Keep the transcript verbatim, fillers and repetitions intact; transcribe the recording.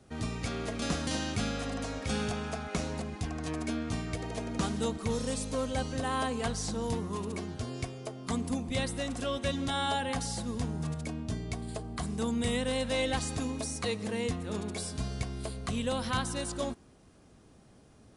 Cuando corres por la playa al sol, con tus pies dentro del mar azul, cuando me revelas tus secretos y los haces con